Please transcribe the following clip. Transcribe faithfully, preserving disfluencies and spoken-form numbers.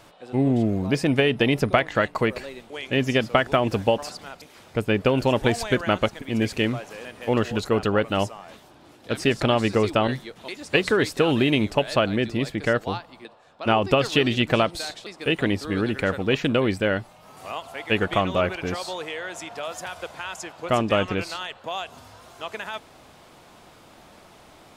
Ooh, this invade, they need to backtrack quick. They need to get back down to bot. Because they don't want to play split map in this game. Owner should just go to red now. Let's see if Kanavi goes down. Faker is still leaning topside mid. He needs to be careful. Now, does J D G collapse? Faker needs to be really careful. They should know he's there. Faker can't dive to this. Can't dive to this.